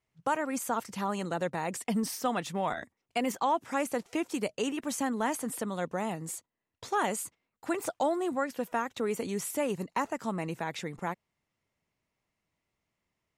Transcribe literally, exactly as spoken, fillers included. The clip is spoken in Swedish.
buttery soft Italian leather bags, and so much more. And is all priced at fifty to eighty percent less than similar brands. Plus, Quince only works with factories that use safe and ethical manufacturing practices.